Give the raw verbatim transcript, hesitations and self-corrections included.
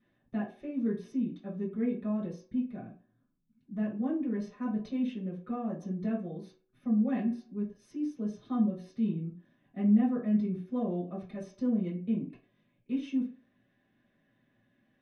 that favoured seat of the great goddess Pica, that wondrous habitation of gods and devils, from whence, with ceaseless hum of steam and never-ending flow of Castilian ink, issue